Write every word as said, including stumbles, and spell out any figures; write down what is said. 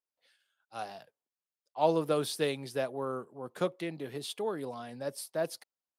Uh, all of those things that were were cooked into his storyline. That's that's